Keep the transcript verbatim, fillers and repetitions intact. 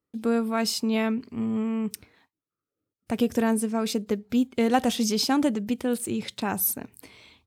były właśnie mm, takie, które nazywały się The Be- lata sześćdziesiąte, The Beatles i ich czasy.